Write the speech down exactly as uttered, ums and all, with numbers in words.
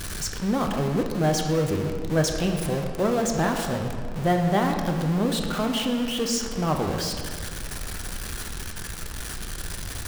is not a whit less worthy, less painful, or less baffling than that of the most conscientious novelist.